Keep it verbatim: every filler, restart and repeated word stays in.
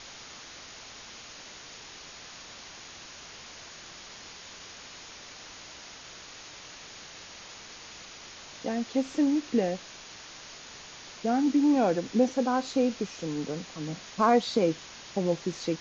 Yani kesinlikle. Yani bilmiyorum. Mesela şey düşündüm hani her şey home office